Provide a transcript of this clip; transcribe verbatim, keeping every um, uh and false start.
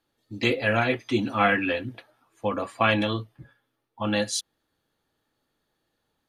They arrived in Ireland for the final on a